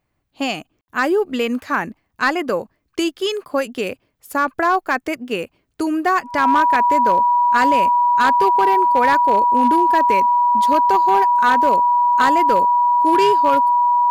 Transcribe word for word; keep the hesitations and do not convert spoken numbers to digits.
ᱦᱮᱸ ᱟᱹᱭᱩᱵ ᱞᱮᱱᱠᱷᱟᱱ ᱟᱞᱮ ᱫᱚ ᱛᱤᱠᱤᱱ ᱠᱷᱚᱡ ᱜᱮ ᱥᱟᱯᱲᱟᱣ ᱠᱟᱛᱮᱫ ᱜᱮ ᱛᱩᱢᱫᱟᱜ ᱴᱟᱢᱟᱠ ᱟᱛᱮ ᱫᱚ ᱟᱞᱮ ᱟᱹᱛᱩ ᱠᱚᱨᱮᱱ ᱠᱚᱲᱟ ᱠᱚ ᱩᱰᱩᱝ ᱠᱟᱛᱮᱫ ᱡᱷᱚᱛᱚ ᱦᱚᱲ ᱟᱫᱚ ᱟᱞᱮ ᱫᱚ ᱠᱩᱲᱤ ᱦᱚᱲ